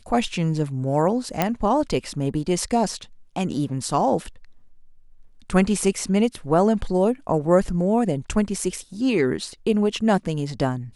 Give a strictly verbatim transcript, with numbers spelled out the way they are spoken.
questions of morals and politics may be discussed and even solved. twenty-six minutes well employed are worth more than twenty-six years in which nothing is done.